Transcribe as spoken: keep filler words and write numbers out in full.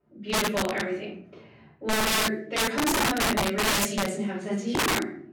beautiful, everything. Well, there, there comes a moment when they realize he doesn't have a sense of humor.